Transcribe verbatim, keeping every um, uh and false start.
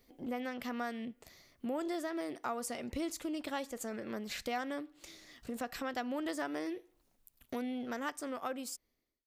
Ländern kann man Monde sammeln, außer im Pilzkönigreich, da sammelt man Sterne. Auf jeden Fall kann man da Monde sammeln. Und man hat so eine Odyssee